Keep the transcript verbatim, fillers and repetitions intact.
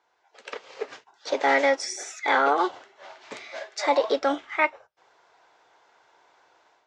기다려주세요. 자리 이동할